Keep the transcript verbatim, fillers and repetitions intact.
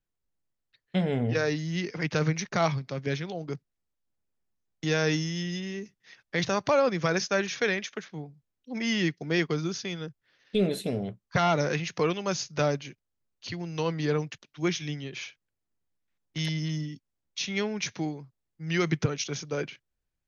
E Uhum. aí, a gente tava indo de carro, então a viagem longa. E aí, a gente tava parando em várias cidades diferentes pra, tipo, dormir, comer, coisas assim, né? Sim, sim. Cara, a gente parou numa cidade que o nome eram, tipo, duas linhas. E tinham, tipo, mil habitantes da cidade.